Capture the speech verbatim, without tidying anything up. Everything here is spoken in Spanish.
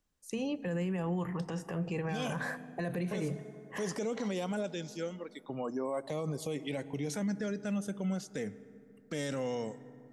Sí, pero de ahí me aburro, entonces tengo que irme a, No, a la pues, periferia. pues creo que me llama la atención porque como yo acá donde soy, mira, curiosamente ahorita no sé cómo esté, pero